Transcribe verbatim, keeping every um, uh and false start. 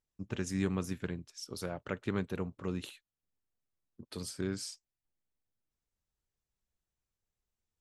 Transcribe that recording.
en tres idiomas diferentes. O sea, prácticamente era un prodigio. Entonces,